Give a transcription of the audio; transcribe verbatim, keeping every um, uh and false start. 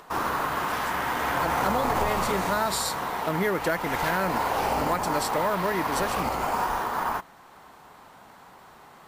I'm on the Glensheen Pass. I'm here with Jackie McCann. I'm watching the storm. Where are you positioned?